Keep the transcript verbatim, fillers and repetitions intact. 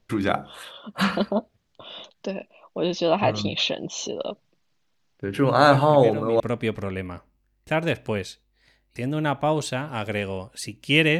暑假。对，我就觉得还挺嗯，神奇的。对，这种爱 Pues 好我 primero 们 mi 完 propio problema. Estar después. Haciendo una pausa, agrego, si quieres,